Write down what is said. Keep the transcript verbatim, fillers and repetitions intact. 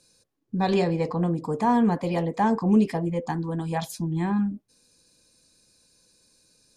Baliabide ekonomikoetan, materialetan, komunikabideetan duen oihartzunean...